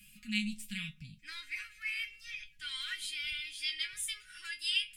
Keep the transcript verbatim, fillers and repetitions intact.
nejvíc trápí? No vyhovuje mě to, že, že nemusím chodit